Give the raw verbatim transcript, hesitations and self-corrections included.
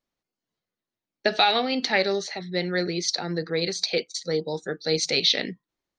The following titles have been released on the Greatest Hits label for PlayStation.